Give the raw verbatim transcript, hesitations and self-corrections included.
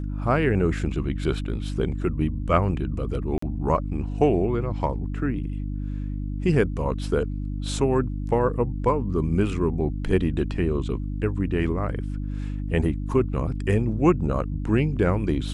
higher notions of existence than could be bounded by that old rotten hole in a hollow tree. He had thoughts that soared far above the miserable petty details of everyday life, and he could not and would not bring down these